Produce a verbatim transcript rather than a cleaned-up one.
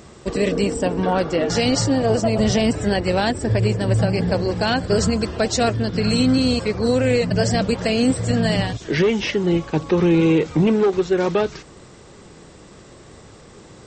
утвердиться в моде. Женщины должны женственно одеваться, ходить на высоких каблуках, должны быть подчеркнуты линии, фигуры, должна быть таинственная. Женщины, которые немного зарабатывают,